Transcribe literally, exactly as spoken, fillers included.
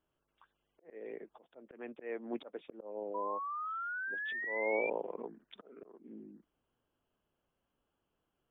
eh, constantemente, muchas veces los, los chicos